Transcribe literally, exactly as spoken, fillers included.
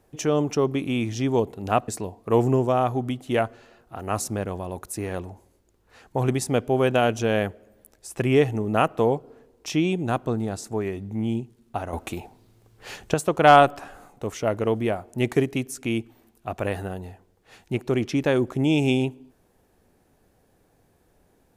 Niečom, čo by ich život napieslo rovnováhu bytia a nasmerovalo k cieľu. Mohli by sme povedať, že striehnú na to, čím naplnia svoje dni a roky. Častokrát to však robia nekriticky a prehnane. Niektorí čítajú knihy